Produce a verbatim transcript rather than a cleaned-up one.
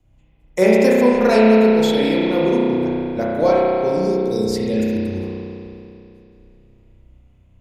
Este fue un reino que poseía una brújula, la cual podía predecir el futuro.